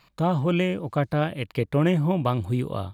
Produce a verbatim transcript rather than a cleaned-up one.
ᱛᱟᱦᱞᱮ ᱚᱠᱟᱴᱟᱜ ᱮᱴᱠᱮᱴᱚᱲᱮ ᱦᱚᱸ ᱵᱟᱝ ᱦᱩᱭᱩᱜᱼᱟ ᱾